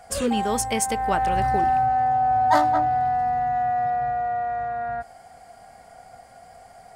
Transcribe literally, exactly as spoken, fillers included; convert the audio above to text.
Unidos este cuatro de julio.